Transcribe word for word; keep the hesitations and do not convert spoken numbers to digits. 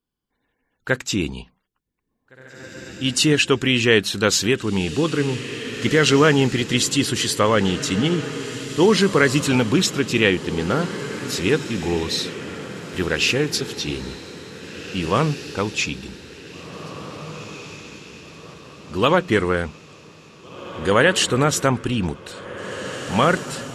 как тени. И те, что приезжают сюда светлыми и бодрыми, кипя желанием перетрясти существование теней, тоже поразительно быстро теряют имена, цвет и голос, превращаются в тени. Иван Колчигин. Глава первая. Говорят, что нас там примут. Март